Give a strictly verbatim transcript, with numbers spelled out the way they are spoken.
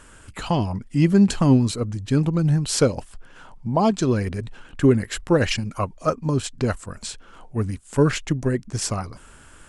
calm, even tones of the gentleman himself, modulated to an expression of utmost deference, were the first to break the silence.